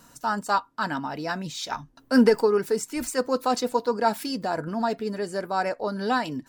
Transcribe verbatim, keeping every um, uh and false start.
Stanța Ana Maria Mișa. În decorul festiv se pot face fotografii, dar numai prin rezervare online.